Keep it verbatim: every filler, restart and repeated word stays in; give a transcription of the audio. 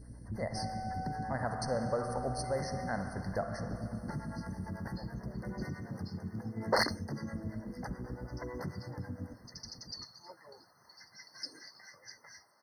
Yes, I have a term both for observation and for deduction.